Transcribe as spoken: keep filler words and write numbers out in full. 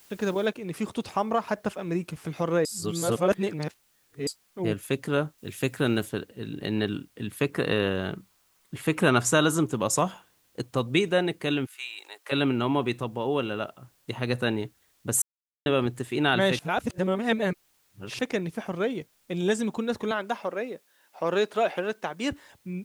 عشان كده بقول لك ان في خطوط حمراء حتى في امريكا في الحريه بالظبط. مسؤوليات نقمه. هي قول. الفكرة الفكرة ان في ال- ان ال- الفكرة آه، الفكرة نفسها لازم تبقى صح. التطبيق ده نتكلم فيه، نتكلم ان هما بيطبقوه ولا لا، دي حاجة تانية. بس نبقى متفقين على ماشي، الفكرة. عارف تمام ام ام الفكره ان في حريه، ان لازم يكون الناس كلها عندها حريه، حريه راي، حريه تعبير. م-